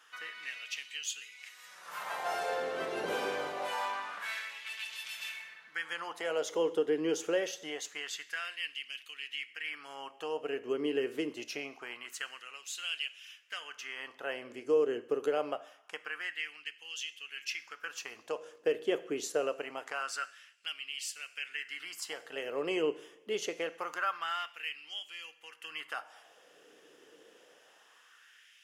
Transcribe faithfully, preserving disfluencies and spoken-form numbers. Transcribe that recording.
nella Champions League. Benvenuti all'ascolto del News Flash di S B S Italian di mercoledì primo ottobre duemilaventicinque. Iniziamo dall'Australia. Da oggi entra in vigore il programma che prevede un deposito del cinque per cento per chi acquista la prima casa. La ministra per l'edilizia Claire O'Neill dice che il programma apre nuove opportunità.